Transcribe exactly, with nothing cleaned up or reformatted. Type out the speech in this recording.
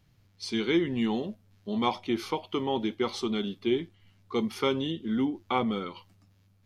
Ces réunions ont marqué fortement des personnalités comme Fannie Lou Hamer.